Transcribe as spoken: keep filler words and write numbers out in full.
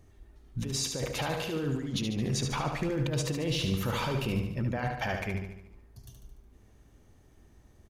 This spectacular region is a popular destination for hiking and backpacking.